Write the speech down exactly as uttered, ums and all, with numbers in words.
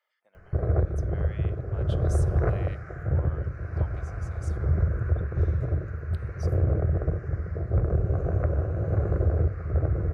in America. It's very much assimilate or don't be successful. So,